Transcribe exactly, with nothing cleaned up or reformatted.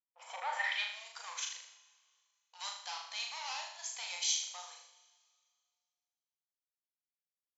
Всегда за хлебными крошками. Вот там-то и бывают настоящие балы.